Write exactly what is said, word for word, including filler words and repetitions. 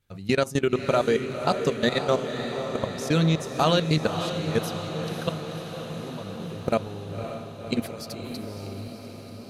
výrazně do dopravy, a to nejenom silnic, ale i další věci, například dopravu, infrastrukturu